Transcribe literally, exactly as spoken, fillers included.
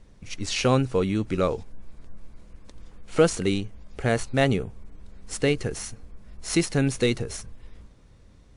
which is shown for you below. Firstly, press Menu, Status, System Status.